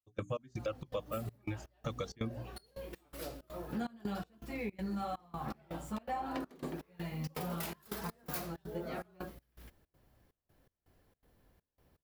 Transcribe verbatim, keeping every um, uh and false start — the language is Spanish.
te fue a visitar tu papá en esta ocasión? No, no, no, yo estoy viviendo sola. Eh, no, tenía